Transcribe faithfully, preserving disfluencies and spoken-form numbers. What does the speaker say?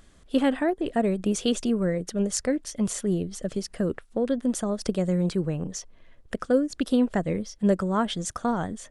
He had hardly uttered these hasty words when the skirts and sleeves of his coat folded themselves together into wings. The clothes became feathers, and the galoshes claws.